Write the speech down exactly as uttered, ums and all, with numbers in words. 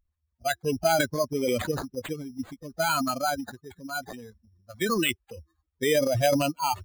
raccontare proprio della sua situazione di difficoltà, ma Radic questo margine davvero netto per Hermann Acht,